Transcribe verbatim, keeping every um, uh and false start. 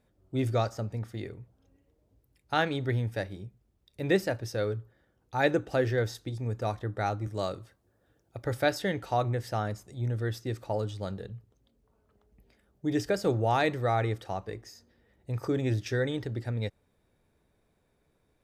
we've got something for you. I'm Ibrahim Fehi. In this episode, I had the pleasure of speaking with Doctor Bradley Love, a professor in cognitive science at the University of College London. We discuss a wide variety of topics, including his journey into becoming a